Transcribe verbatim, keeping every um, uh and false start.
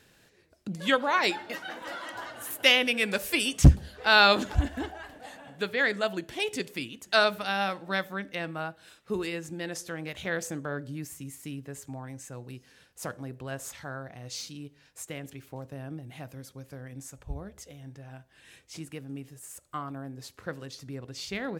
You're right. Standing in the feet of the very lovely painted feet of uh, Reverend Emma, who is ministering at Harrisonburg U C C this morning. So we certainly bless her as she stands before them, and Heather's with her in support. And uh, she's given me this honor and this privilege to be able to share with